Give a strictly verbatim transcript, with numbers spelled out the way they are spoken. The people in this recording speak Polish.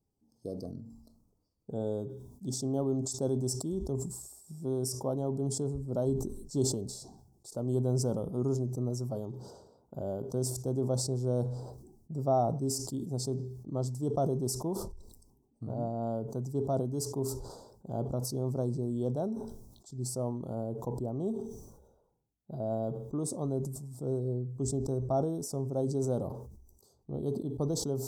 jeden. Jeśli miałbym cztery dyski, to skłaniałbym się w RAID dziesięć, czy tam jeden zero, różnie to nazywają. To jest wtedy właśnie, że dwa dyski, znaczy masz dwie pary dysków, te dwie pary dysków pracują w RAIDzie jeden, czyli są kopiami, plus one w, później te pary są w RAIDzie zero. No, jak podeślę w